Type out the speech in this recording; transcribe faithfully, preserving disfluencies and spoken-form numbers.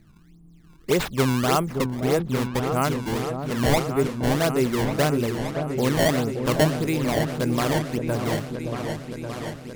ਇਸ ਗੁਮਨਾਮ ਸ਼ਖਸੀਅਤ ਨੂੰ ਪਛਾਣ ਕੇ ਮੌਤ ਵਿੱਚ ਉਹਨਾਂ ਦੇ ਯੋਗਦਾਨ ਲਈ ਉਹਨਾਂ ਨੂੰ ਪਦਮ ਸ਼੍ਰੀ ਨਾਲ ਸਨਮਾਨਿਤ ਕੀਤਾ ਗਿਆ।